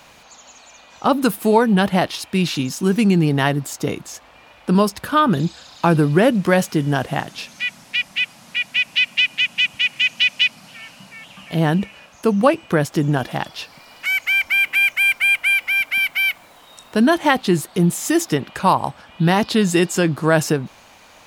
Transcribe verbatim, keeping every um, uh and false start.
Of the four nuthatch species living in the United States, the most common are the red-breasted nuthatch and the white-breasted nuthatch. The nuthatch's insistent call matches its aggressive